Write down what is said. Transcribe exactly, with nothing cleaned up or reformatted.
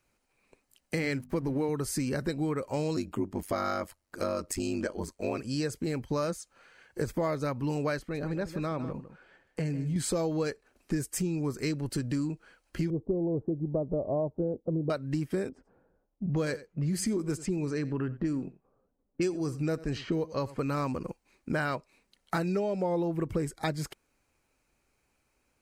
and for the world to see. I think we were the only group of five uh, team that was on E S P N Plus as far as our blue and white spring. I mean, that's, that's phenomenal. phenomenal. And, and you saw what this team was able to do. People still a little shaky about the offense, I mean, about the defense, but you see what this team was able to do. It was nothing short of phenomenal. Now, I know I'm all over the place. I just